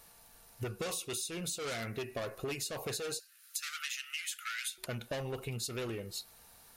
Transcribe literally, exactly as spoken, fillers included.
The bus was soon surrounded by police officers, television news crews, and onlooking civilians.